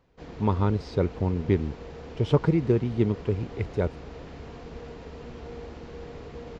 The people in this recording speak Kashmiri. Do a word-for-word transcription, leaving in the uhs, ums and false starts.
ماہانہ سیل فون بل چھےٚ سۄ خٔریٖدٲری ییٚمیُک تۄہہِ احتیاط